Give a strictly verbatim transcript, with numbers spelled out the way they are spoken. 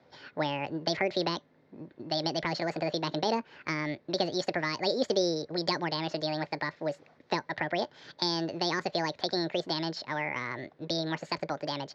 where they've heard feedback. They admit they probably should have listened to the feedback in beta, um, because it used to provide, like, it used to be, we dealt more damage, so dealing with the buff was felt appropriate, and they also feel like taking increased damage, or um, being more susceptible to damage,